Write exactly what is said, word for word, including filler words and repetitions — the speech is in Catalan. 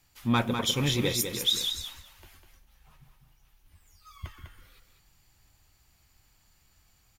Mata persones i bèsties.